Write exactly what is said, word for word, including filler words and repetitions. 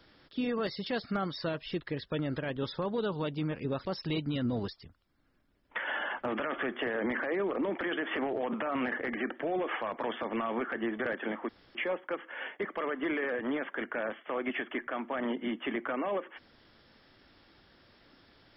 Киева. Сейчас нам сообщит корреспондент «Радио Свобода» Владимир Ивах. Последние новости. Здравствуйте, Михаил. Ну, прежде всего, о данных экзит-полов, опросов на выходе избирательных участков. Их проводили несколько социологических компаний и телеканалов.